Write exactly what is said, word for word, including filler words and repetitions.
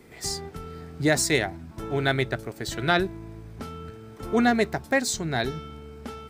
ya sea una meta profesional, una meta personal